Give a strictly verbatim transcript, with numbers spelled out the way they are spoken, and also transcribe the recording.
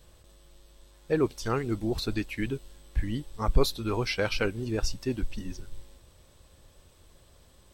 Elle obtient une bourse d'études, puis un poste de recherche à l'université de Pise.